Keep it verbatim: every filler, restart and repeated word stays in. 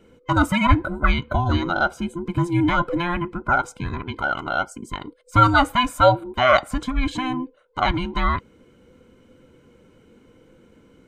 And they'll say you're a great goalie in the offseason because you know Panarin and Bobrovsky are going to be good in the offseason. So unless they solve that situation, I mean, they're